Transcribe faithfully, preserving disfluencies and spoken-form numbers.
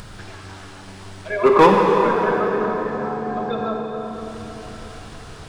रुको।